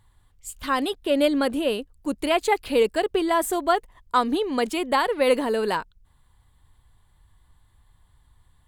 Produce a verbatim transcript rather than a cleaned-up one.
स्थानिक केनेलमध्ये कुत्र्याच्या खेळकर पिल्लासोबत आम्ही मजेदार वेळ घालवला.